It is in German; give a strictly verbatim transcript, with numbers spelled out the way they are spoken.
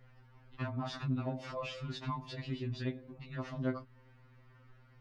Der Maskenlaubfrosch frisst hauptsächlich Insekten, die er von der